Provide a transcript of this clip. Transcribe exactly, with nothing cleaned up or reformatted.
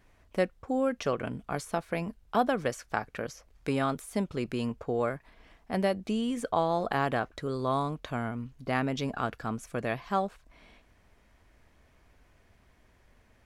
that poor children are suffering other risk factors beyond simply being poor, and that these all add up to long-term damaging outcomes for their health